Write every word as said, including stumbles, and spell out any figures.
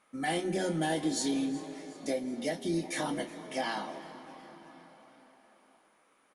Manga Magazine Dengeki Comic Gao.